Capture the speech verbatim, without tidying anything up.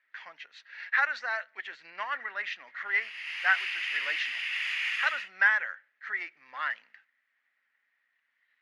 conscious? How does that which is non-relational create that which is relational? How does matter create mind?